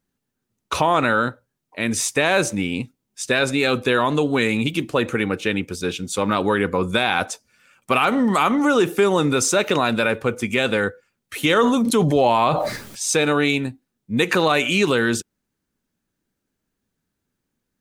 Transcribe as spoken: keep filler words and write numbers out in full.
Connor and Stasny. Stasny out there on the wing. He can play pretty much any position, so I'm not worried about that. But I'm I'm really feeling the second line that I put together. Pierre-Luc Dubois centering Nikolai Ehlers.